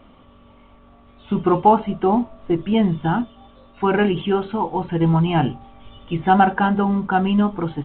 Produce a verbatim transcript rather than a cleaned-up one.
Su propósito, se piensa, fue religioso o ceremonial, quizá marcando un camino procesional.